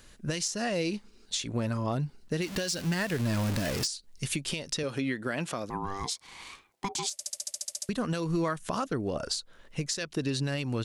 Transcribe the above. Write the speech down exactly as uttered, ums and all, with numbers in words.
They say, she went on, that it doesn't matter nowadays if you can't tell who your grandfather was. But just... We don't know who our father was, except that his name was